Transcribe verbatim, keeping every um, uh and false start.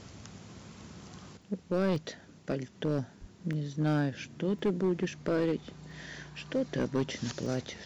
White пальто. Не знаю, что ты будешь парить, что ты обычно платишь.